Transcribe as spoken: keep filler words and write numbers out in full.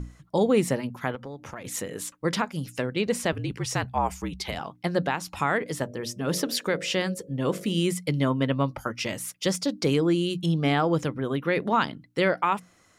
always at incredible prices. We're talking thirty to seventy percent off retail. And the best part is that there's no subscriptions, no fees, and no minimum purchase. Just a daily email with a really great wine. They're off